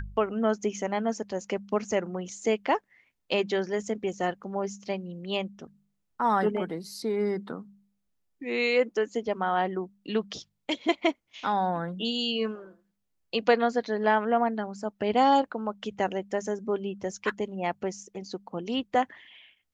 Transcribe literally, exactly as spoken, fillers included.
por, nos dicen a nosotras que por ser muy seca, ellos les empieza a dar como estreñimiento. Ay, Tú le- pobrecito. Sí, entonces se llamaba Lu- Lucky. Ay, Y, mm, y pues nosotros la, lo mandamos a operar, como quitarle todas esas bolitas que tenía pues en su colita.